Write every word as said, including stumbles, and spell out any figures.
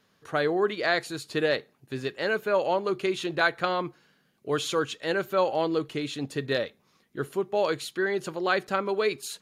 priority access today. Visit N F L on location dot com or search N F L On Location today. Your football experience of a lifetime awaits.